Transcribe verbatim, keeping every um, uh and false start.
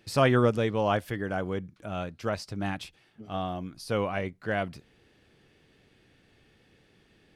saw your red label. I figured I would uh, dress to match. Um, so I grabbed